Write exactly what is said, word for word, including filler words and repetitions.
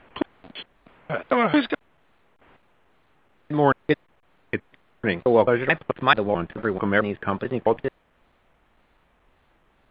Good morning. Good morning. Well, pleasure. I put my welcome to everyone from Company.